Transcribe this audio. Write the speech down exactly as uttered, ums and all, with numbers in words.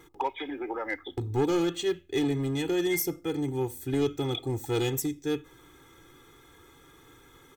готвени за голямия футбол. Отбора вече елиминира един съперник в лигата на конференциите.